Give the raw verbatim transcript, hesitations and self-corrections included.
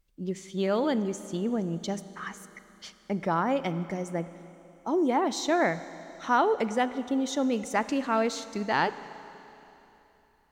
you feel and you see when you just ask a guy and the guy's like, oh yeah, sure. How exactly? Can you show me exactly how I should do that?